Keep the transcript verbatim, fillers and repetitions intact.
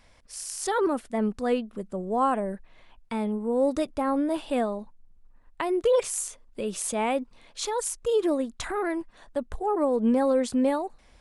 Some of them played with the water and rolled it down the hill. "And this," they said, "shall speedily turn the poor old miller's mill."